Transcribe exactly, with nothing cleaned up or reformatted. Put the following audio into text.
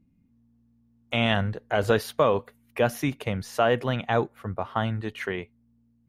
And, as I spoke, Gussie came sidling out from behind a tree.